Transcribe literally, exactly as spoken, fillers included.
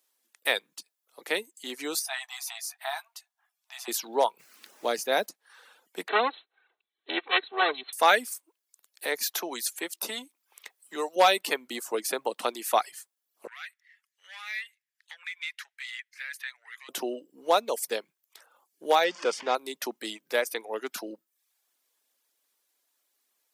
and. Okay, if you say this is and, this is wrong. Why is that? Because if x one is five, x two is fifty, your y can be, for example, twenty-five. Alright? Y only need to be less than or equal to one of them. Y does not need to be less than or equal to